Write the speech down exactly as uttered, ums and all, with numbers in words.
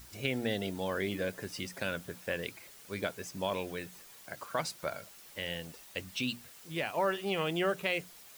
him anymore either, because he's kind of pathetic. We got this model with a crossbow and a jeep. Yeah, or, you know, in your case,